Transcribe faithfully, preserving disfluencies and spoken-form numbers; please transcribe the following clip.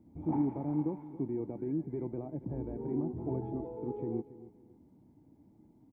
Studio Barrandov, studio dubbing vyrobila F T V Prima, společnost s ručením.